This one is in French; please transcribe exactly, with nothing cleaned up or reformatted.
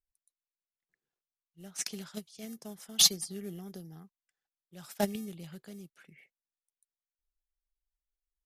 Lorsqu'ils reviennent enfin chez eux le lendemain, leur famille ne les reconnaît plus.